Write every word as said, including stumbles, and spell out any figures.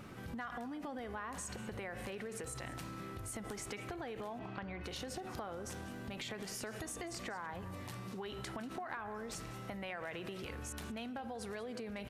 Not only will they last, but they are fade resistant. Simply stick the label on your dishes or clothes, make sure the surface is dry, wait twenty-four hours, and they are ready to use. Name bubbles really do make